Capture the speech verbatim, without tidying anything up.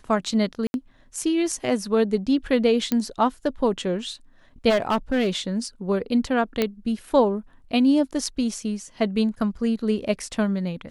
Fortunately, serious as were the depredations of the poachers, their operations were interrupted before any of the species had been completely exterminated.